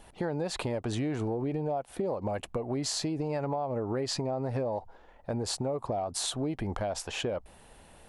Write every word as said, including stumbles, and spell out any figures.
Here in this camp, as usual, we do not feel it much, but we see the anemometer racing on the hill and the snow clouds sweeping past the ship.